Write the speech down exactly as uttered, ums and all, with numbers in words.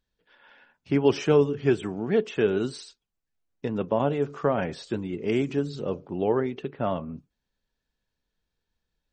He will show his riches in the body of Christ in the ages of glory to come.